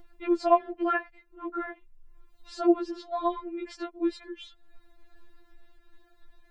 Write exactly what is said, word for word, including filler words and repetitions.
It was awful black, no gray. So was his long, mixed-up whiskers.